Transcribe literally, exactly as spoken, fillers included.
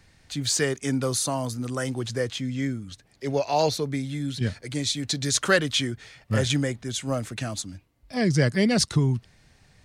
you've said in those songs and the language that you used. It will also be used yeah. against you to discredit you right. as you make this run for councilman. Exactly, and that's cool.